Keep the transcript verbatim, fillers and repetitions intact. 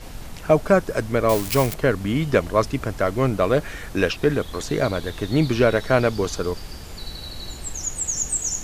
هاوکات ئەدمیرال جۆن کەربی دەمڕاستی پەنتاگۆن دەڵێ لەشکر لە پرۆسەی ئامادەکردنی بژارەکانە بۆ سەرۆک